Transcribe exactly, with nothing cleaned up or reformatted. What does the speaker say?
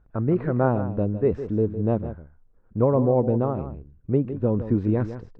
A meeker man than this lived never, nor a more benign, meek though enthusiastic.